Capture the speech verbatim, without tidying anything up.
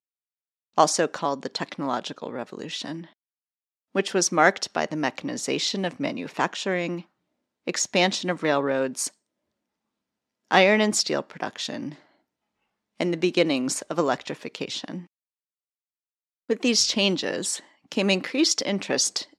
also called the technological revolution, which was marked by the mechanization of manufacturing, expansion of railroads, iron and steel production, and the beginnings of electrification. With these changes came increased interest